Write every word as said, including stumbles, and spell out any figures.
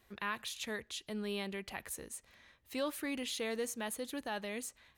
from Acts Church in Leander, Texas. Feel free to share this message with others